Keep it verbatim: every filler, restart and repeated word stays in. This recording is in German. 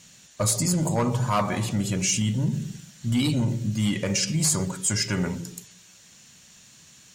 Aus diesem Grund habe ich mich entschieden, gegen die Entschließung zu stimmen.